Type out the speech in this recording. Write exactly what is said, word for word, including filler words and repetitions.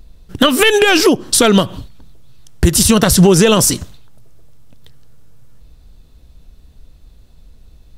Dans vingt-deux jours seulement, pétition t'a supposé lancer.